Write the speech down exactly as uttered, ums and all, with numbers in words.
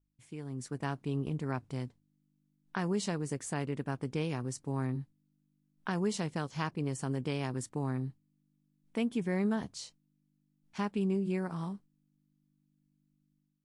Feelings without being interrupted. I wish I was excited about the day I was born. I wish I felt happiness on the day I was born. Thank you very much. Happy New Year all.